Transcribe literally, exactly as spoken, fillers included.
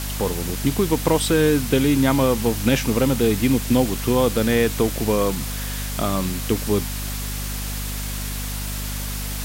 спорове. Никой въпрос е дали няма в днешно време да е един от многото, а да не е толкова, а, толкова